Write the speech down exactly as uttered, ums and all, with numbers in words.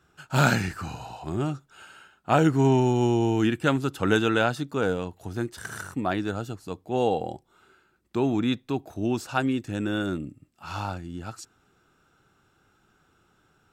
아이고, 어? 아이고, 이렇게 하면서 절레절레 하실 거예요. 고생 참 많이들 하셨었고, 또 우리 또 고삼이 되는, 아, 이 학생.